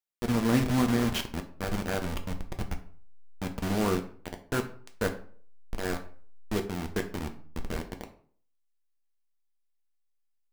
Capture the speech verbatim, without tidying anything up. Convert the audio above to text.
in the Langmore Mansion at Abington, more